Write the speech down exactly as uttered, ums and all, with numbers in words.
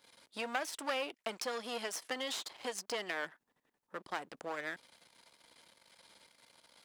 "You must wait until he has finished his dinner," replied the porter.